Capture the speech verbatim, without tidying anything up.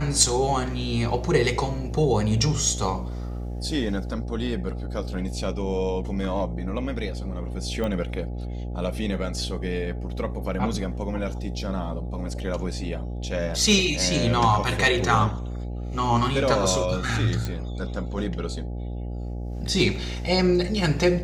canzoni oppure le componi, giusto? Sì, nel tempo libero più che altro ho iniziato come hobby, non l'ho mai presa come una professione perché alla fine penso che purtroppo fare musica è un po' come l'artigianato, un po' come scrivere la poesia, cioè Sì, sì, è un no, po' per carità. fretturo. No, non intendo Però sì, assolutamente. sì, nel tempo libero sì. Sì, e niente,